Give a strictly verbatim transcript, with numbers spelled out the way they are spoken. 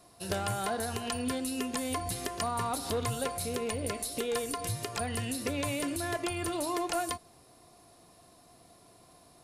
தாரம் என்று பார் சொல்ல கேட்டேன் கண்டேன் நதிரூபன்